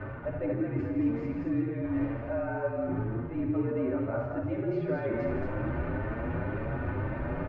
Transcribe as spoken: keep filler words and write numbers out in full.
I think really speaks to um, the ability of us to demonstrate